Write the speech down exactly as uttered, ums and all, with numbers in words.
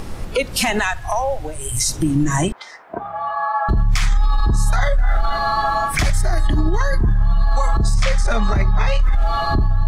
It cannot always be night. Sir, flex I do work. Work six of like, right?